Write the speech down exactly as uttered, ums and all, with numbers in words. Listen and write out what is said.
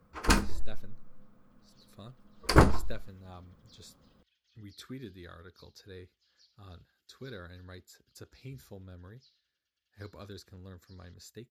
Stefan, Stefan, Stefan um, just retweeted the article today on Twitter and writes, "It's a painful memory. I hope others can learn from my mistake.